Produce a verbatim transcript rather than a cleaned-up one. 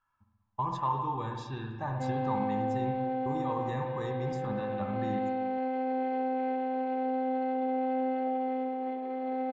王朝多文士，但只懂明经，独有颜回明损的能力。